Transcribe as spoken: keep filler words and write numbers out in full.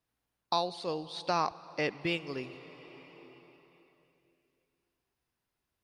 Also stop at Bingley.